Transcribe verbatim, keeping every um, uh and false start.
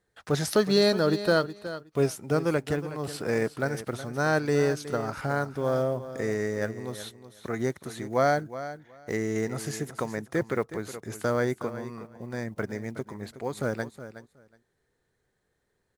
Pues estoy bien, ahorita pues dándole aquí algunos eh, planes personales, trabajando, ah, eh, algunos proyectos igual. Eh, no sé si te comenté, pero pues estaba ahí con un, un emprendimiento con mi esposa del año.